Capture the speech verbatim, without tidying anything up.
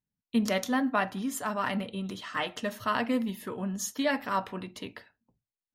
In Lettland war dies aber eine ähnlich heikle Frage wie für uns die Agrarpolitik.